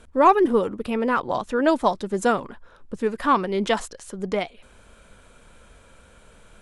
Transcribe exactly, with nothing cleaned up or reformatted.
Robin Hood became an outlaw through no fault of his own, but through the common injustice of the day.